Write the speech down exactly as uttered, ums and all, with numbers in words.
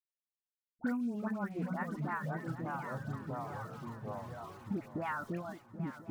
ช่วงนี้มันวันหยุดราชการแล้วหยุดยาวด้วยหยุดยาว